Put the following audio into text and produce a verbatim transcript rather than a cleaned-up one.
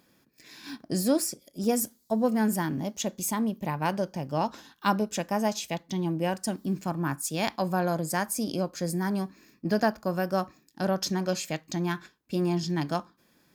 ZUS jest obowiązany przepisami prawa do tego, aby przekazać świadczeniobiorcom informacje o waloryzacji i o przyznaniu dodatkowego rocznego świadczenia pieniężnego